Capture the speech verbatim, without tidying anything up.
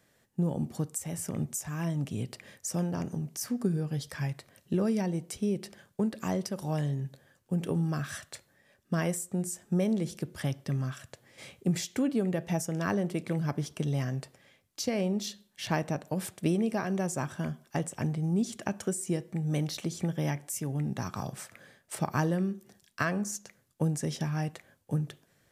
nur um Prozesse und Zahlen geht, sondern um Zugehörigkeit, Loyalität und alte Rollen und um Macht, meistens männlich geprägte Macht. Im Studium der Personalentwicklung habe ich gelernt, Change scheitert oft weniger an der Sache als an den nicht adressierten menschlichen Reaktionen darauf. Vor allem Angst, Unsicherheit und